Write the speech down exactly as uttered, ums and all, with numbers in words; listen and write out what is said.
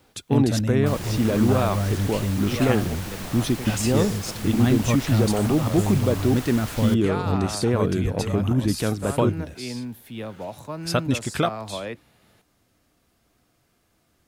On espère, si la Loire, cette fois le fleuve, nous écoute bien et nous donne suffisamment d'eau, beaucoup de bateaux qui, euh, on espère, euh, entre douze et quinze bateaux. Es hat nicht geklappt.